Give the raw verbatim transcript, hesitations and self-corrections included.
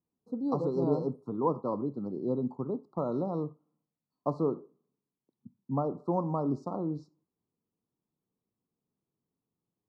förbjudet. Alltså är det, förlåt att jag avbryter, men är det en korrekt parallell? Alltså My, från Miley Cyrus